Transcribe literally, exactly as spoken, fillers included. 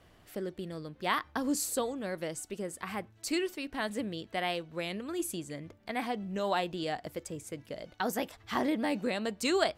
Filipino lumpia, I was so nervous because I had two to three pounds of meat that I randomly seasoned and I had no idea if it tasted good. I was like, how did my grandma do it?